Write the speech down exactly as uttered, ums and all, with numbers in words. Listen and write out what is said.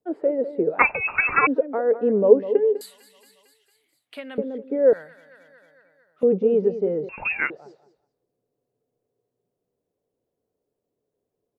I'll say this to you. Our emotions can obscure who Jesus is.